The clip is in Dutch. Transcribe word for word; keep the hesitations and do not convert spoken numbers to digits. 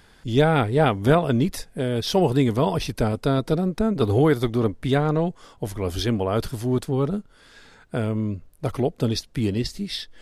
Ja, ja, wel en niet. Uh, sommige dingen wel. Als je ta ta ta ta, ta dan hoor je het ook door een piano of klaversymbol uitgevoerd worden. Um, dat klopt, dan is het pianistisch.